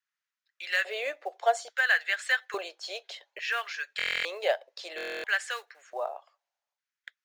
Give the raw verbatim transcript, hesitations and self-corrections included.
Il avait eu pour principal adversaire politique George Canning, qui le plaça au pouvoir.